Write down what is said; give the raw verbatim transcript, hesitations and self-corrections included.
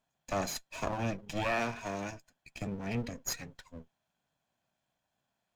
Das Paul-Gerhardt-Gemeindezentrum.